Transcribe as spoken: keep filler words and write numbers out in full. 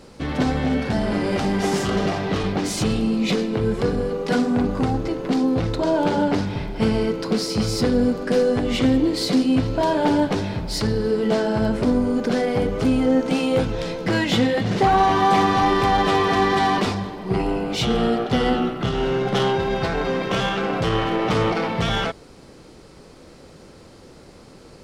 Si je veux tant compter pour toi, être aussi ce que je ne suis pas, cela voudrait-il dire que je t'aime? Oui, je t'aime.